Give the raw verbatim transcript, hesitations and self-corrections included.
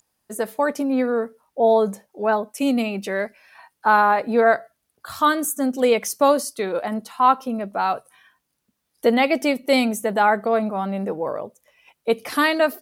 as a fourteen-year-old, well, teenager, uh, you're constantly exposed to and talking about the negative things that are going on in the world. It kind of